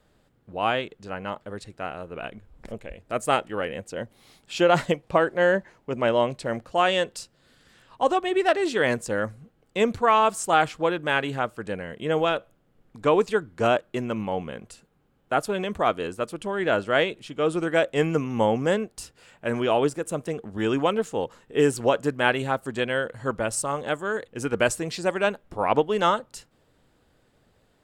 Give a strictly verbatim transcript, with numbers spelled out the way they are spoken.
Why did I not ever take that out of the bag? Okay, that's not your right answer. Should I partner with my long-term client? Although maybe that is your answer. Improv slash what did Maddie have for dinner? You know what? Go with your gut in the moment. That's what an improv is. That's what Tori does, right? She goes with her gut in the moment, and we always get something really wonderful. Is What Did Maddie Have for Dinner her best song ever? Is it the best thing she's ever done? Probably not.